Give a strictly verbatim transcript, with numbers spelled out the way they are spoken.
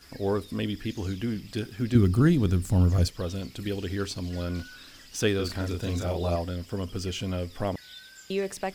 or maybe people who do who do agree with the former vice president, to be able to hear someone say those kinds of things out loud and from a position of prominence. You expect